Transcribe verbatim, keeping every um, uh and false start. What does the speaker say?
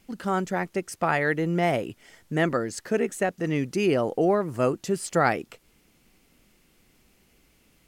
The contract expired in May. Members could accept the new deal or vote to strike.